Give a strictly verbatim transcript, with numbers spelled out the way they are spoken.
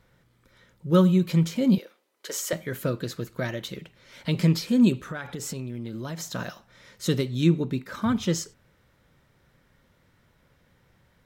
Will you continue to set your focus with gratitude and continue practicing your new lifestyle so that you will be conscious